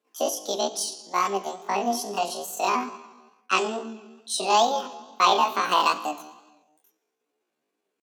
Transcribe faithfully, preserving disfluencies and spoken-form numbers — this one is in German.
Tyszkiewicz war mit dem polnischen Regisseur Andrzej Wajda verheiratet.